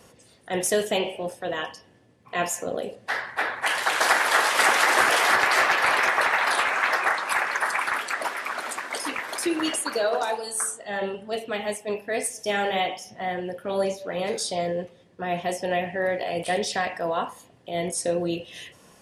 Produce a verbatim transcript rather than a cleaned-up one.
I'm so thankful for that. Absolutely. Two weeks ago, I was um, with my husband, Chris, down at um, the Crowley's Ranch, and my husband and I heard a gunshot go off, and so we